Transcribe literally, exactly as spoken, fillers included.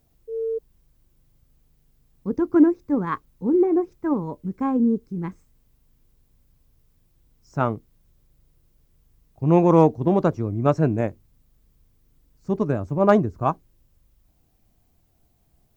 男の人は女の人を迎えに行きます。さん、この頃子供たちを見ませんね。外で遊ばないんですか？